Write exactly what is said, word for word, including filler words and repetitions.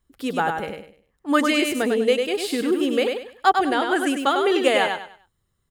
کی بات ہے، مجھے اس مہینے کے شروع ہی میں اپنا وظیفہ مل گیا۔